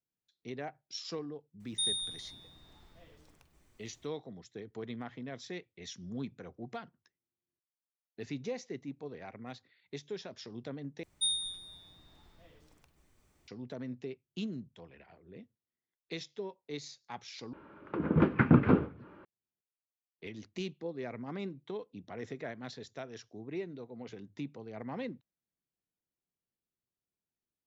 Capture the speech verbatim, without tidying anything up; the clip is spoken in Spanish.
era solo vicepresidente. Esto, como usted puede imaginarse, es muy preocupante. Es decir, ya este tipo de armas, esto es absolutamente, absolutamente intolerable. Esto es absolutamente el tipo de armamento, y parece que además se está descubriendo cómo es el tipo de armamento.